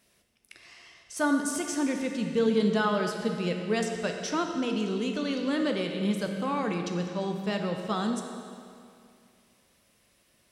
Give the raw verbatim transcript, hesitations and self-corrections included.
Some six hundred fifty billion dollars could be at risk, but Trump may be legally limited in his authority to withhold federal funds